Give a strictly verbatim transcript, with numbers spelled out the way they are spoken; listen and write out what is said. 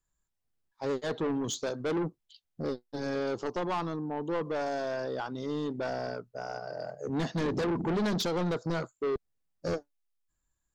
حياته ومستقبله. فطبعا الموضوع بقى يعني ايه بقى, بقى ان احنا نتقابل كلنا انشغلنا في